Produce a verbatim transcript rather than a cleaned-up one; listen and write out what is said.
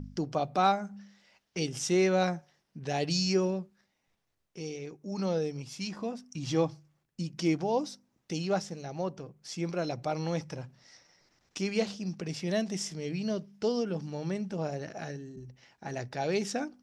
tu papá, el Seba, Darío, eh, uno de mis hijos y yo. Y que vos te ibas en la moto, siempre a la par nuestra. Qué viaje impresionante, se me vino todos los momentos a, a, a la cabeza.